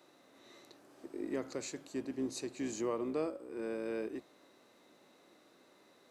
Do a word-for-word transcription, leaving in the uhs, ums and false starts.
Yaklaşık yedi bin sekiz yüz civarında e,